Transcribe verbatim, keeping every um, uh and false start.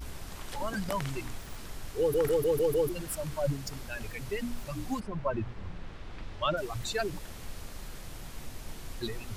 ఉంది, సంపాదించిన దానికంటే తక్కువ సంపాదిస్తుంది. మన లక్ష్యాలు